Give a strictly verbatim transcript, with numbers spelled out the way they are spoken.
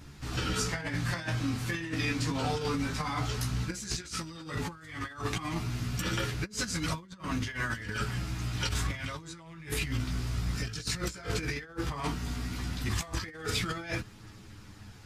Just kind of cut and fit it into a hole in the top. This is just a little aquarium air pump. This is an ozone generator. And ozone, if you, it just hooks up to the air pump. You pump air through it.